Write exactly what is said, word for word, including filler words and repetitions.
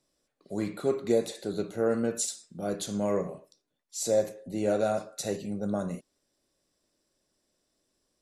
"We could get to the pyramids by tomorrow," said the other, taking the money.